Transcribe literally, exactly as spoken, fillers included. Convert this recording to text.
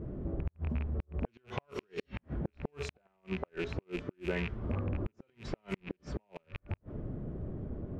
As your heart rate is forced down by your slowed breathing, the setting sun gets smaller.